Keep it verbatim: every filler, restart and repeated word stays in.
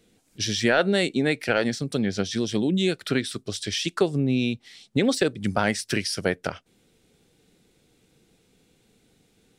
že žiadnej inej krajine som to nezažil, že ľudia, ktorí sú proste šikovní, nemusia byť majstri sveta.